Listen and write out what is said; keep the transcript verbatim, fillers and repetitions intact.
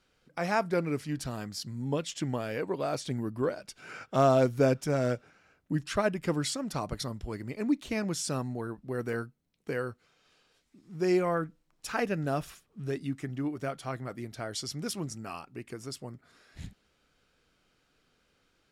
I have done it a few times, much to my everlasting regret, uh, that uh, we've tried to cover some topics on polygamy, and we can with some where where they're they're they are tight enough that you can do it without talking about the entire system. This one's not, because this one